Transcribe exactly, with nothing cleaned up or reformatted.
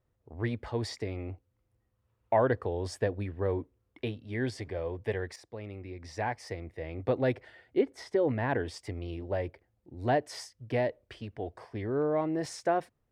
reposting articles that we wrote eight years ago that are explaining the exact same thing. But like, it still matters to me. Like, let's get people clearer on this stuff.